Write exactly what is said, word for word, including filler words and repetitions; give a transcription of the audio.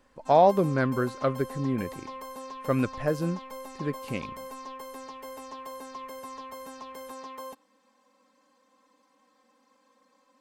of all the members of the community, from the peasant to the king.